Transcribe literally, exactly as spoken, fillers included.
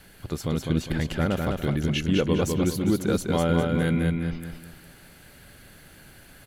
Das war natürlich kein kleiner Faktor in diesem Spiel, aber was würdest du jetzt erstmal nennen?